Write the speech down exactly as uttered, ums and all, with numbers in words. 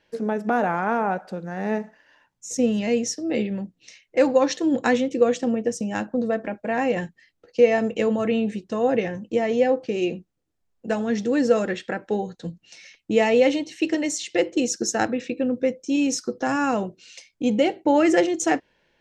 mais barato, né? Sim, é isso mesmo. Eu gosto, mu- a gente gosta muito assim, ah, quando vai pra praia, porque a- eu moro em Vitória, e aí é o quê? Dá umas duas horas para Porto. E aí a gente fica nesses petiscos, sabe? Fica no petisco, tal. E depois a gente sai